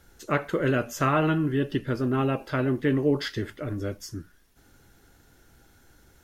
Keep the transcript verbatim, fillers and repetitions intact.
Aktueller Zahlen wird die Personalabteilung den Rotstift ansetzen.